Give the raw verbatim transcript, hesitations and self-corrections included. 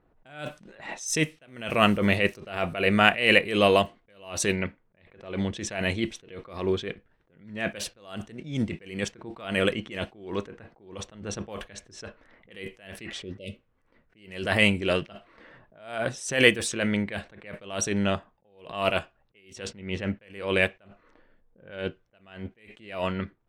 Sitten tämmönen randomi heitto tähän väliin. Mä eilen illalla pelasin, ehkä tää oli mun sisäinen hipster, joka halusi, minäpäs pelaan nyt indie-pelin, josta kukaan ei ole ikinä kuullut, että kuulostan tässä podcastissa erittäin fiksulta, fiiniltä henkilöltä. Selitys sille, minkä takia pelasin All Are Aces-nimisen peli oli, että tämän tekijä on